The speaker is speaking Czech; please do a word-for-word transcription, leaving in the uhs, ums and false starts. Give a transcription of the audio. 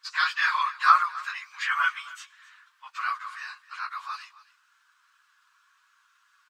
z každého daru, který můžeme mít, opravdově radovali.